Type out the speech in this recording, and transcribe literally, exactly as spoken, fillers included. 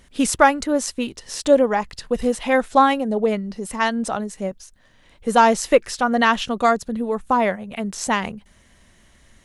He sprang to his feet, stood erect, with his hair flying in the wind, his hands on his hips, his eyes fixed on the National Guardsmen who were firing, and sang.